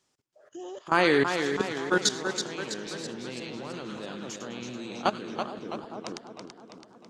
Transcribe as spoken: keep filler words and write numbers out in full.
Hired first trainers and made one of them train the other.